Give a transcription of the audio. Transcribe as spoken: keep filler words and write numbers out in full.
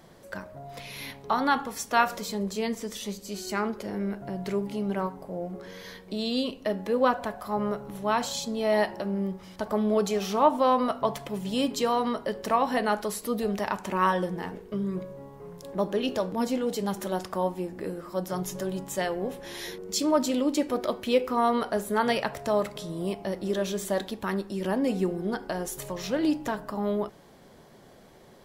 Ona powstała w tysiąc dziewięćset sześćdziesiątym drugim roku i była taką właśnie taką młodzieżową odpowiedzią trochę na to studium teatralne. Bo byli to młodzi ludzie, nastolatkowie chodzący do liceów. Ci młodzi ludzie pod opieką znanej aktorki i reżyserki pani Ireny Jun stworzyli taką